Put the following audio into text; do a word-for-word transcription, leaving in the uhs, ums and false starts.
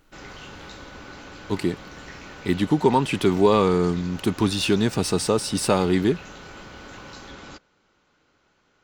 OK. Et du coup, comment tu te vois, hem, te positionner face à ça, si ça arrivait?